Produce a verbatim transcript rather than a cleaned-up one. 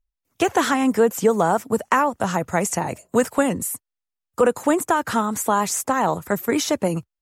Get the high-end goods you'll love without the high price tag with Quince. Go to quince.com slash style for free shipping